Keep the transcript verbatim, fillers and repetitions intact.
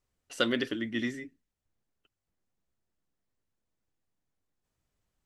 احسن مني في الانجليزي.